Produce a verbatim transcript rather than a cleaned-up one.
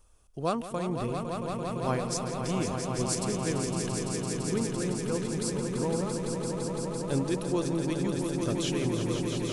One fine day, whilst Dia was still very little, Gwynplaine felt himself grown up, and it was in the youth that changed.